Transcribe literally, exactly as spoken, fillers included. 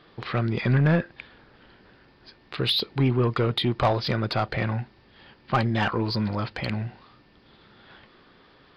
from the internet. First, we will go to policy on the top panel, find N A T rules on the left panel.